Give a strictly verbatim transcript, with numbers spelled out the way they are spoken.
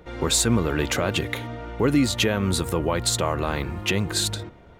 were similarly tragic. Were these gems of the White Star Line jinxed?